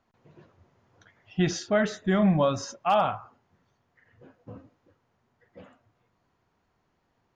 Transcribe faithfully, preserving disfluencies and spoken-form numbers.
His first film was Ah!